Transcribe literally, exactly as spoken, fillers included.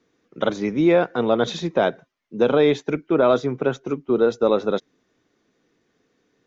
Residia en la necessitat de reestructurar les infraestructures de les drassanes.